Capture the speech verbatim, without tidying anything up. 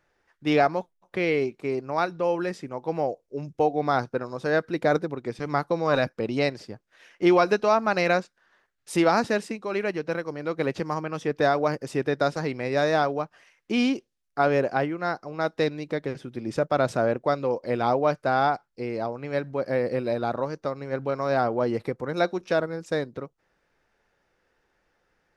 digamos que, que no al doble, sino como un poco más, pero no sabía explicarte porque eso es más como de la experiencia. Igual de todas maneras, si vas a hacer cinco libras, yo te recomiendo que le eches más o menos siete aguas, siete tazas y media de agua. Y, a ver, hay una, una técnica que se utiliza para saber cuando el agua está eh, a un nivel, bue- eh, el, el arroz está a un nivel bueno de agua, y es que pones la cuchara en el centro